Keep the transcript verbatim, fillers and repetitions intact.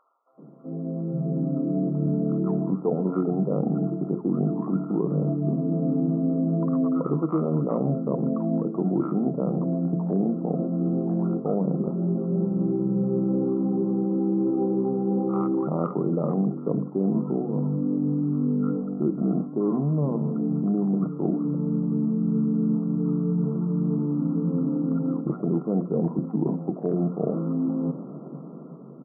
De sover vel ikke engang, hvis jeg skulle ind på kulturen af og så begynder hun langsomt at gå mod indgang til kronform foran dig. Bare gå i langsomt tempo og støt min stemme og nu min fod. Du skal nu få en ganske tur på kronform.